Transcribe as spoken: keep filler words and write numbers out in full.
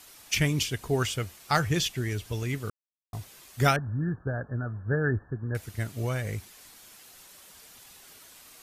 changed the course of our history as believers. God used that in a very significant way.